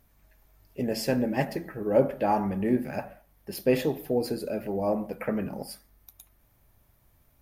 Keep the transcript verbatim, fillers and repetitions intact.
In a cinematic rope-down maneuver, the Special Forces overwhelm the criminals.